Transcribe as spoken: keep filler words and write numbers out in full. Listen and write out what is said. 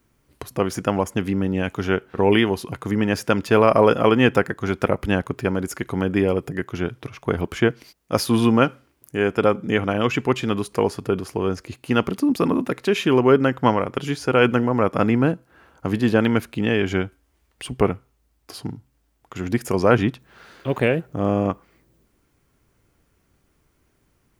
Postavy si tam vlastne vymenia akože roli, ako vymenia si tam tela, ale, ale nie tak akože trápne ako tie americké komédie, ale tak akože trošku aj hlbšie. A Suzume je teda jeho najnovší počin a dostalo sa to aj do slovenských kín a preto som sa na to tak tešil, lebo jednak mám rád režisera, jednak mám rád anime a vidieť anime v kine je, že super. To som akože vždy chcel zažiť. OK. A